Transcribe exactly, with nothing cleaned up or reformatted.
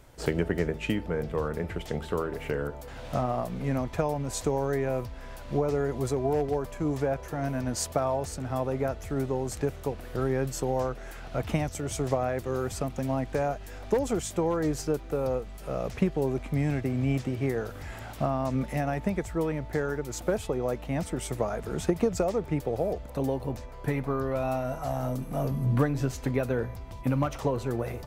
significant achievement or an interesting story to share. Um, you know, telling the story of whether it was a World War Two veteran and his spouse and how they got through those difficult periods, or a cancer survivor or something like that. Those are stories that the uh, people of the community need to hear. Um, and I think it's really imperative, especially like cancer survivors. It gives other people hope. The local paper uh, uh, uh, brings us together in a much closer way.